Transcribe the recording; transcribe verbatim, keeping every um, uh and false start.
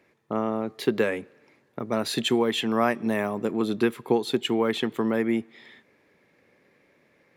uh, today about a situation right now that was a difficult situation for maybe